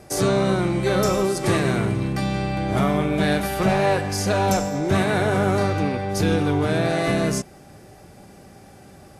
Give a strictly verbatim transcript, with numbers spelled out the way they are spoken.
Sun goes down on that flat top mountain to the west.